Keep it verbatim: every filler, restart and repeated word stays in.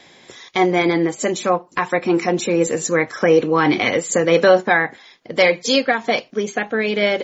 And then in the Central African countries is where clade one is. So they both are, they're geographically separated